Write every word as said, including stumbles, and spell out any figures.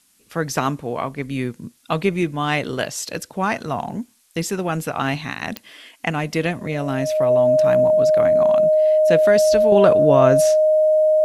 for example, I'll give you, I'll give you my list. It's quite long. These are the ones that I had, and I didn't realize for a long time what was going on. So first of all, it was